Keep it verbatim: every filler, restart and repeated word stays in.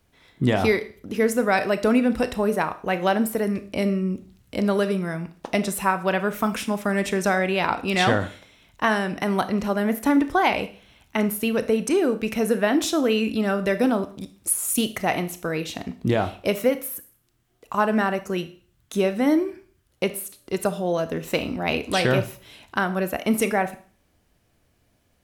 Yeah. Here, here's the rug. Like, don't even put toys out. Like, let them sit in, in, in the living room and just have whatever functional furniture is already out, you know? Sure. Um, and let, and tell them it's time to play and see what they do, because eventually, you know, they're going to seek that inspiration. Yeah. If it's automatically given, it's, it's a whole other thing, right? Like sure. if, um, what is that? Instant gratification.